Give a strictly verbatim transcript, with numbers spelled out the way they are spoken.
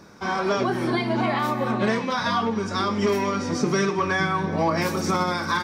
I love What's you. the name of your album? The name of my album is I'm Yours. It's available now on Amazon.